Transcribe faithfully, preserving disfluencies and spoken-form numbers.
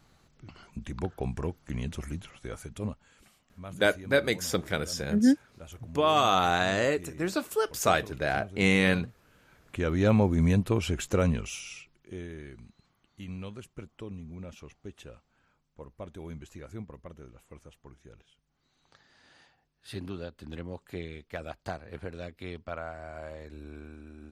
Un tipo compró quinientos litros de acetona. That that makes some kind of sense. Mm-hmm. But there's a flip side to that. And que había movimientos extraños eh, y no despertó ninguna sospecha por parte o investigación por parte de las fuerzas policiales. Sin duda, tendremos que, que adaptar. Es verdad que para el